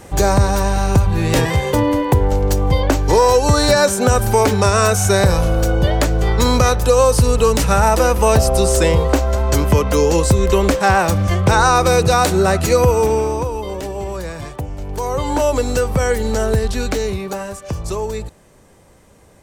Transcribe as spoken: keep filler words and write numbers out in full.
God, yeah. Oh yes, not for myself, but those who don't have a voice to sing, and for those who don't have, have a God like you. Yeah. For a moment, the very knowledge you gave us, so we